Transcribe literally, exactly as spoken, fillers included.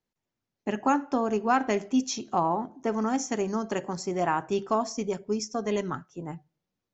Per quanto riguarda il T C O, devono essere inoltre considerati i costi di acquisto delle macchine.